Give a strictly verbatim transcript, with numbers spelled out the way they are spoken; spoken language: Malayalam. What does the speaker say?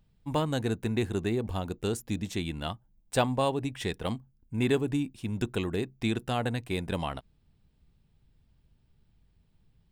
ചമ്പ നഗരത്തിന്റെ ഹൃദയഭാഗത്ത് സ്ഥിതിചെയ്യുന്ന ചമ്പാവതി ക്ഷേത്രം നിരവധി ഹിന്ദുക്കളുടെ തീർത്ഥാടന കേന്ദ്രമാണ്.